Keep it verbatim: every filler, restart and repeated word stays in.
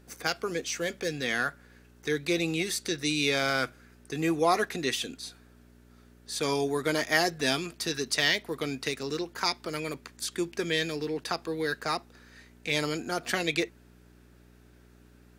peppermint shrimp in there, they're getting used to the uh, the new water conditions. So we're going to add them to the tank. We're going to take a little cup and I'm going to scoop them in a little Tupperware cup. And I'm not trying to get